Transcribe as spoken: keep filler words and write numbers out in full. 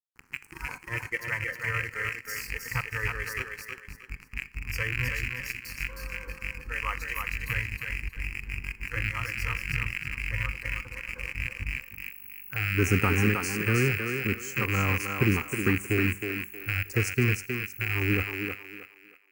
And it gets around zero degrees, it's a very, very slow. So you can actually uh, very large difference between between the ice itself, depending on depending on the temperature. Uh, there's a dynamics area which allows pretty much free form uh, testing. Uh, we